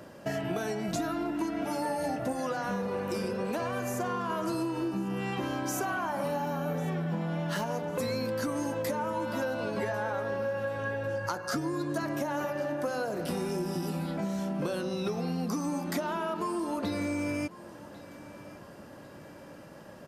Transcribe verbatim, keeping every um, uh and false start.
Menjemputmu pulang, ingat selalu sayang, hatiku kau genggam. Aku takkan pergi menunggu kamu di